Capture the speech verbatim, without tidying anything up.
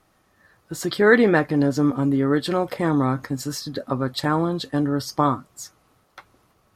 The security mechanism on the original camera consisted of a challenge and response.